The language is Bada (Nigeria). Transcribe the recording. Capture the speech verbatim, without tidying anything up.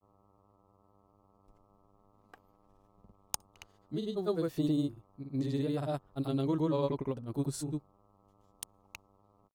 Mi